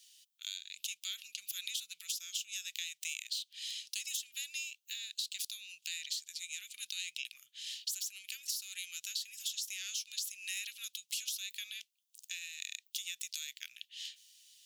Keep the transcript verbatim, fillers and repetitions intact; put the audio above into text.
ε, και υπάρχουν και εμφανίζονται μπροστά σου για δεκαετίες. Το ίδιο συμβαίνει, ε, σκεφτόμουν πέρυσι τέτοιο καιρό, και με το έγκλημα. Στα αστυνομικά μυθιστορήματα συνήθως εστιάζουμε στην έρευνα του ποιος το έκανε ε, και γιατί το έκανε.